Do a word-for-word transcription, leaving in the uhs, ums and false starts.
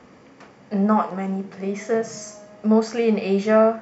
not many places mostly in Asia